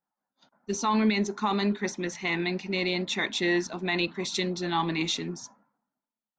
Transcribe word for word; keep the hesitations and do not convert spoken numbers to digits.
The song remains a common Christmas hymn in Canadian churches of many Christian denominations.